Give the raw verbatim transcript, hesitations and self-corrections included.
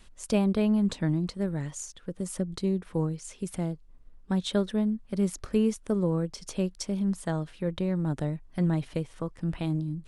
Standing and turning to the rest with a subdued voice, he said, "My children, it has pleased the Lord to take to himself your dear mother and my faithful companion.